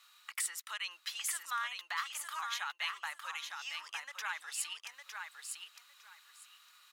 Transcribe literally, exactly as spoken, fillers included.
X is putting peace of mind back in car shopping by putting you in the driver's seat.